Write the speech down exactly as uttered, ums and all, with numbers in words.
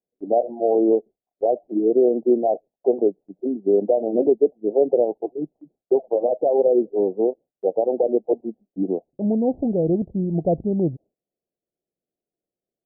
kudari moyo vachiverengi nakongozi dzimizenda nenhendo dzedu dzefederal politics ndokubva vataura izvozvo zvakarongwa nepolitics bureau. Munofunga here kuti mukati memwedzi